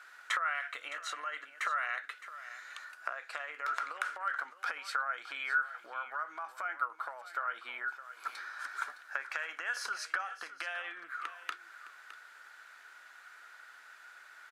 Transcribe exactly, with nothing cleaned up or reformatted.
track, insulated track. Okay, there's a little breaking piece right here where I'm rubbing my finger across right here. Okay, this has got to go